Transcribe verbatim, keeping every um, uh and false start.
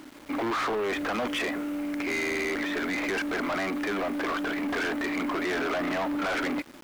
curso esta noche, que el servicio es permanente durante los trescientos sesenta y cinco días del año, las veinticuatro